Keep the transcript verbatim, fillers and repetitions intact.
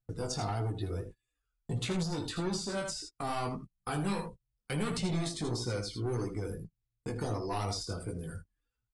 But that's how I would do it. In terms of the tool sets, um, I know I know T D's tool set's really good. They've got a lot of stuff in there.